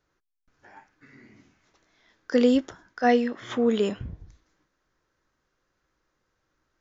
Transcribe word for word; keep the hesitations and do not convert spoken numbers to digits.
клип кайфули